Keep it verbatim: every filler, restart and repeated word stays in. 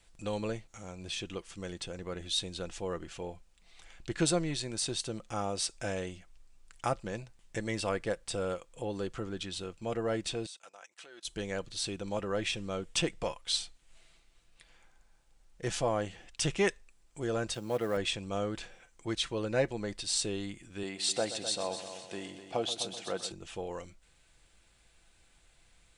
normally, and this should look familiar to anybody who's seen Zenforo before. Because I'm using the system as a admin, it means I get uh, all the privileges of moderators, and that includes being able to see the moderation mode tick box. If I tick it, we'll enter moderation mode, which will enable me to see the status of the posts and threads in the forum.